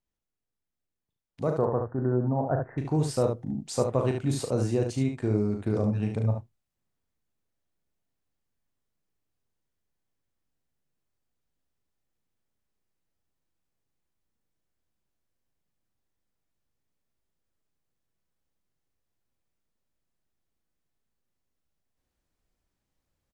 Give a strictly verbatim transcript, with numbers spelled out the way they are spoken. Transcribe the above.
D'accord, parce que le nom acrico, ça, ça paraît plus asiatique euh, que américain.